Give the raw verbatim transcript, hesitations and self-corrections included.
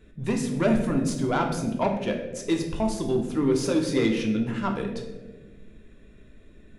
This reference to absent objects is possible through association and habit.